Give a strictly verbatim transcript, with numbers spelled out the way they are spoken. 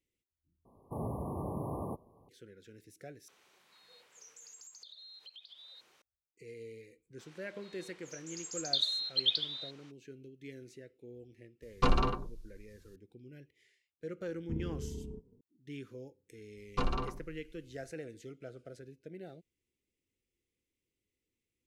Exoneraciones fiscales. Eh, resulta y acontece que Frank y Nicolás había presentado una moción de audiencia con gente de Popularidad y Desarrollo Comunal, pero Pedro Muñoz dijo eh, este proyecto ya se le venció el plazo para ser dictaminado